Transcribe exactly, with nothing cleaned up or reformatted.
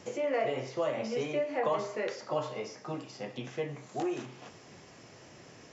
That's why I say cause cause as school is a different way